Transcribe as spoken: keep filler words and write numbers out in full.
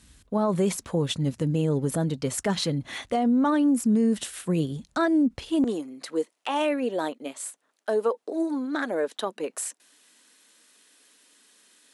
While this portion of the meal was under discussion, their minds moved free, unpinioned with airy lightness, over all manner of topics.